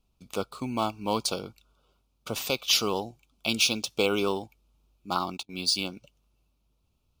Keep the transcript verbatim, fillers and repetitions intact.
the Kumamoto Prefectural Ancient Burial Mound Museum.